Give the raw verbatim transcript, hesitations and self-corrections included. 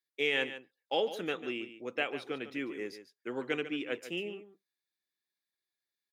And ultimately, what that was going to do is there were going to be a team